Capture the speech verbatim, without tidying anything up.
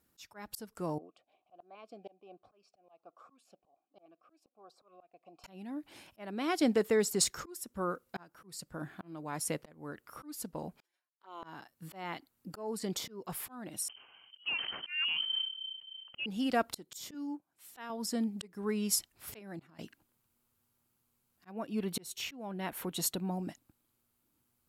scraps of gold, and imagine them being placed in like a crucible. And a crucible is sort of like a container. And imagine that there's this crucible, uh, crucible, I don't know why I said that word, crucible, uh, that goes into a furnace. And heat up to two thousand degrees Fahrenheit. I want you to just chew on that for just a moment.